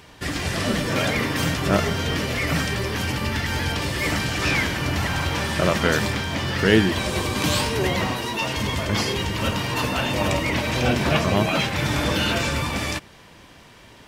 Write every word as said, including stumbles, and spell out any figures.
Uh, that's not fair. Crazy. Uh-huh.